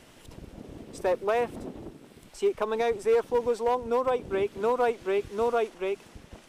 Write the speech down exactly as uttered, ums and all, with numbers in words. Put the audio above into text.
Step left. See it coming out as the airflow goes long? No right brake, no right brake, no right brake.